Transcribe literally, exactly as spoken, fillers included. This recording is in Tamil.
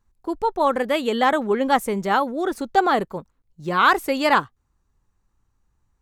குப்பை போடுறத எல்லாரும் ஒழுங்கா செஞ்சா ஊரு சுத்தமா இருக்கும். யார் செய்யறா?